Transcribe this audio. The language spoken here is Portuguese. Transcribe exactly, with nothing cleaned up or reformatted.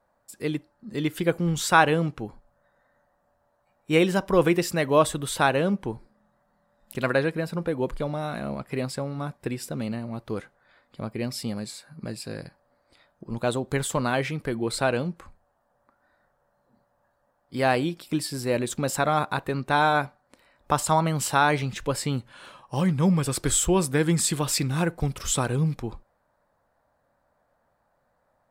ele, ele fica com um sarampo. E aí eles aproveitam esse negócio do sarampo, que na verdade a criança não pegou, porque é uma, é uma criança é uma atriz também, né? Um ator, que é uma criancinha, mas, mas é... No caso, o personagem pegou sarampo. E aí, o que, que eles fizeram? Eles começaram a, a tentar passar uma mensagem, tipo assim... Ai, não, mas as pessoas devem se vacinar contra o sarampo.